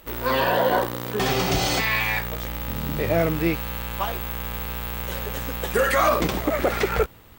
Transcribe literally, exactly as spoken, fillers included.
Hey, Adam D. Hi. Here it goes!